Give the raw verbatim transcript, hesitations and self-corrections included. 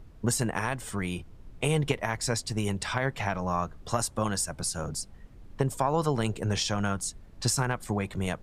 Listen ad-free, and get access to the entire catalog plus bonus episodes. Then follow the link in the show notes to sign up for Wake Me Up